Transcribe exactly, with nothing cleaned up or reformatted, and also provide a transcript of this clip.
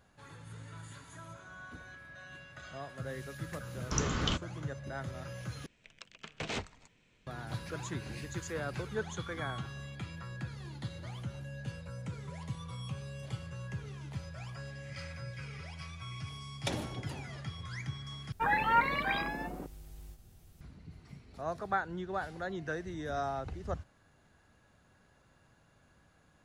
Đó, và đây có kỹ thuật bên Phước Minh Nhật đang và cân chỉnh cái chiếc xe tốt nhất cho khách hàng. Đó, các bạn như các bạn cũng đã nhìn thấy thì uh, kỹ thuật